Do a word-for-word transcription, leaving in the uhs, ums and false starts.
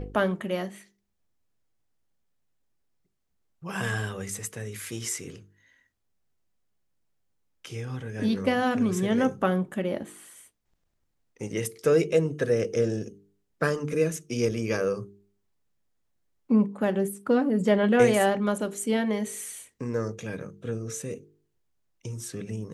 páncreas. Wow, esta está difícil. ¿Qué órgano? Hígado, No sé, riñón o le- páncreas. y estoy entre el páncreas y el hígado. Mm, ¿Cuál escoges? Ya no le voy a Es, dar más opciones. no, claro, produce insulina.